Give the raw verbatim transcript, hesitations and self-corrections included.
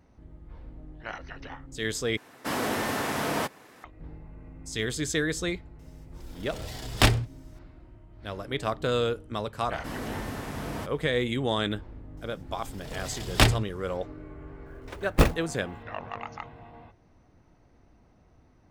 Seriously? Seriously, seriously? Yep. Now let me talk to Malikata. Okay, you won. I bet Baphomet asked you to tell me a riddle. Yep, it was him.